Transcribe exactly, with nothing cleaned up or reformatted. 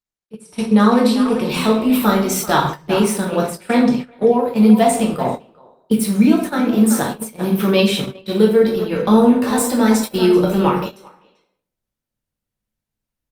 It's technology that can help you find a stock based on what's trending or an investing goal. It's real-time insights and information delivered in your own customized view of the market.